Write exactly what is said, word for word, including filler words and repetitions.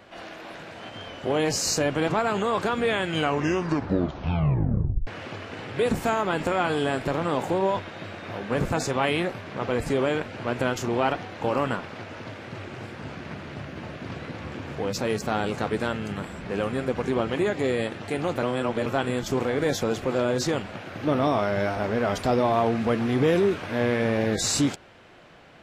Pues se prepara un nuevo cambio en la Unión Deportiva. Berza va a entrar al terreno de juego. Berza se va a ir, me ha parecido ver, va a entrar en su lugar Corona. Pues ahí está el capitán de la Unión Deportiva Almería, que, que nota no menos Bertani en su regreso después de la lesión. No, no, eh, a ver, ha estado a un buen nivel, eh, sí.